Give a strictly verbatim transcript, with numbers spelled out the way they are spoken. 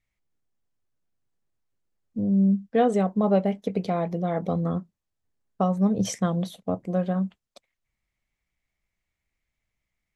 Hmm, biraz yapma bebek gibi geldiler bana. Fazla mı işlemli suratları?